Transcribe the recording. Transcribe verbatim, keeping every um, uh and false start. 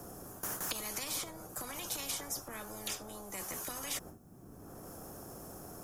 In addition, communications problems mean that the Polish